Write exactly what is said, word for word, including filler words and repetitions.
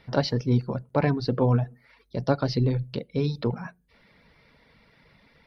et asjad liiguvad paremuse poole ja tagasilööke ei tule.